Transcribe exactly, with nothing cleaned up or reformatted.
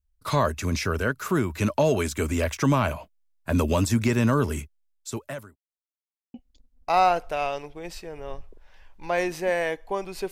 Card to ensure their crew can always go the extra mile. And the ones who get in early, so every... Ah, tá, eu não conhecia não. Mas é quando você